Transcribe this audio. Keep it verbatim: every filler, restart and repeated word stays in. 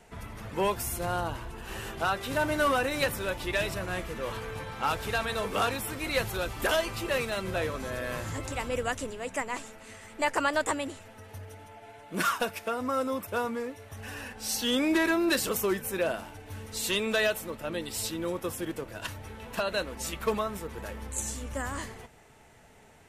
僕さ、諦めの悪いやつは嫌いじゃないけど、諦めの悪すぎるやつは大嫌いなんだよね。諦めるわけにはいかない。仲間のために。仲間のため？死んでるんでしょそいつら。死んだやつのために死のうとするとか、ただの自己満足だよ。違う。